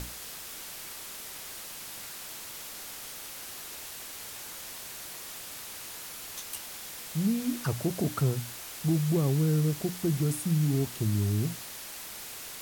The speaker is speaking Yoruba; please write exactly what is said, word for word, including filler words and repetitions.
Ní àkókò kan, gbogbo àwọn ẹranko péjọ sí ihò kìnìún.